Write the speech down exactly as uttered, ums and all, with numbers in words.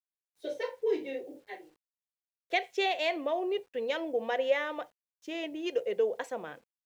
so sappo e joyi ut ari kettien en mawnitto ñalngu Mariama ceeniiɗo e dow asaman